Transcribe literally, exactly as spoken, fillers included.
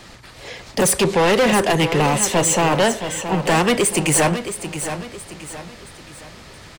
Das Gebäude hat eine Glasfassade und damit ist die gesamte